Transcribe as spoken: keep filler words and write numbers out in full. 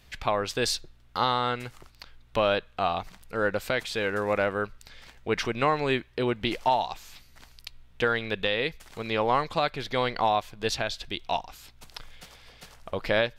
which powers this on, but uh, or it affects it or whatever, which would normally it would be off during the day. When the alarm clock is going off, this has to be off. Okay,